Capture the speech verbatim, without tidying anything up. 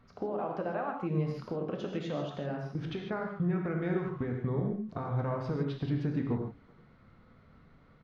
Skôr, ale teda relatívne skôr. Prečo prišiel až teraz? V Čechách měl premiéru v květnu a hrál se ve čtyřiceti koch.